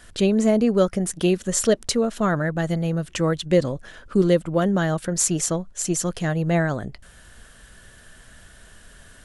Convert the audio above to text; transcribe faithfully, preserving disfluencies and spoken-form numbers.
James Andy Wilkins gave the slip to a farmer by the name of George Biddle, who lived one mile from Cecil, Cecil County, Maryland.